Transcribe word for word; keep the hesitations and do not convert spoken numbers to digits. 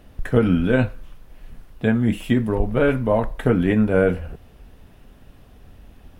Kølle. Det er mye blåbær bak køllin der.